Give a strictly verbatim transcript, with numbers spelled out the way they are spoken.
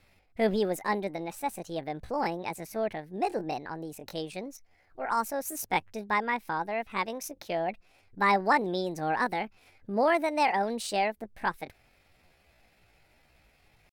whom he was under the necessity of employing as a sort of middleman on these occasions, were also suspected by my father of having secured, by one means or other, more than their own share of the profit